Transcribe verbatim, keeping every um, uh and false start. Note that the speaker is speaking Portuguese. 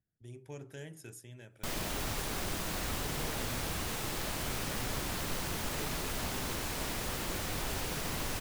bem importantes, assim, né? Pra...